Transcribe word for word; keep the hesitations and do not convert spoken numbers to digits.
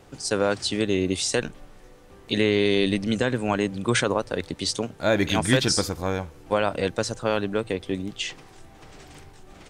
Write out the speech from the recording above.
ça va activer les, les ficelles. Et les, les demi-dalles vont aller de gauche à droite avec les pistons. Ah, avec et le glitch, fait, elle passe à travers. Voilà, et elle passe à travers les blocs avec le glitch.